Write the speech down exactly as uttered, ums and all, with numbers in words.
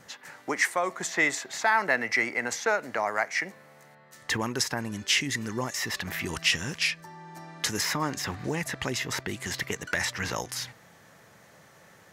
which focuses sound energy in a certain direction, to understanding and choosing the right system for your church, to the science of where to place your speakers to get the best results.